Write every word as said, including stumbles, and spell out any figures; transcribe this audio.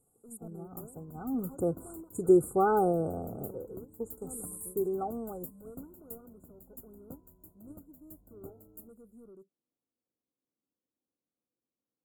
Enseignant, enseignante. Puis des fois, euh, je trouve que c'est long et